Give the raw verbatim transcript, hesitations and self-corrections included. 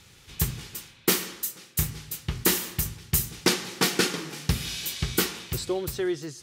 The Storm series is